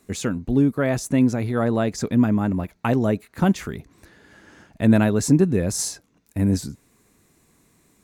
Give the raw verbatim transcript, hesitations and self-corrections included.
There's certain bluegrass things I hear I like. So in my mind, I'm like, I like country. And then I listened to this, and this